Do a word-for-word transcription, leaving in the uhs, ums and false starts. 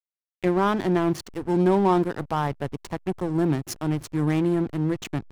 Iran announced it will no longer abide by the technical limits on its uranium enrichment